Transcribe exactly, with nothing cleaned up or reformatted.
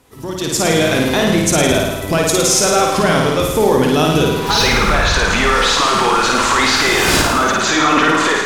Roger Taylor and Andy Taylor played to a sellout crowd at the Forum in London. See the best of Europe snowboarders and free skiers and over two hundred fifty